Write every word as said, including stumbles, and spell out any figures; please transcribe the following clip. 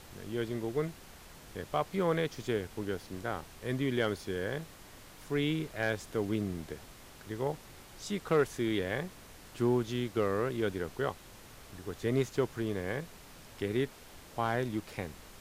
네, 이어진 곡은 네, 파피온의 주제곡이었습니다. 앤디 윌리엄스의 Free as the Wind, 그리고 시커스의 조지 걸 이어드렸고요. 그리고 제니스 조플린의 Get It While You Can,